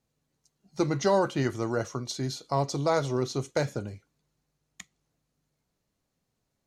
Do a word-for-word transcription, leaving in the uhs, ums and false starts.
The majority of the references are to Lazarus of Bethany.